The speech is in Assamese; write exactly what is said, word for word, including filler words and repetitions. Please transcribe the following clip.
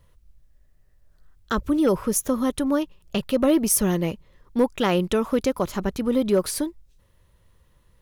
আপুনি অসুস্থ হোৱাটো মই একেবাৰে বিচৰা নাই। মোক ক্লায়েণ্টৰ সৈতে কথা পাতিবলৈ দিয়কচোন।